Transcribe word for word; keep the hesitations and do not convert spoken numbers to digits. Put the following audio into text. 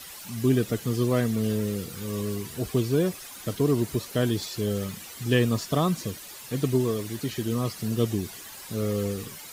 были так называемые о эф зэ, которые выпускались для иностранцев. Это было в две тысячи двенадцатом году.